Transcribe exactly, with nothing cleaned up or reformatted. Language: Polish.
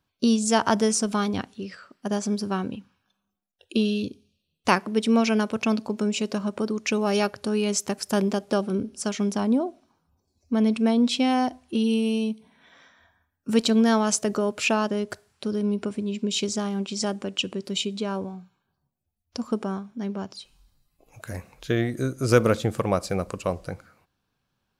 i zaadresowania ich razem z Wami. I tak, być może na początku bym się trochę poduczyła, jak to jest tak w standardowym zarządzaniu, managemencie i wyciągnęła z tego obszary, którymi powinniśmy się zająć i zadbać, żeby to się działo. To chyba najbardziej. Okej, okay. Czyli zebrać informacje na początek.